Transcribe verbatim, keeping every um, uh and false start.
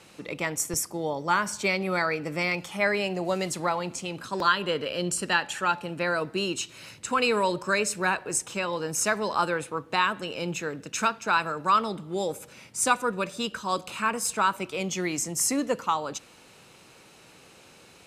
against the school. Last January, the van carrying the women's rowing team collided into that truck in Vero Beach. twenty-year-old Grace Rett was killed and several others were badly injured. The truck driver, Ronald Wolf, suffered what he called catastrophic injuries and sued the college.